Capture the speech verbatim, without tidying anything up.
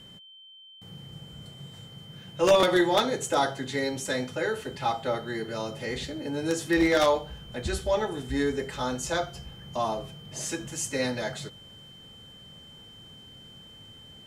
Hello everyone, it's Doctor James Saint Clair for Top Dog Rehabilitation, and in this video I just want to review the concept of sit to stand exercise.